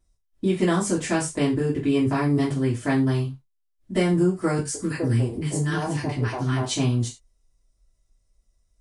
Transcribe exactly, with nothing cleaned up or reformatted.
You can also trust bamboo to be environmentally friendly. Bamboo grows quickly and is not affected by climate change.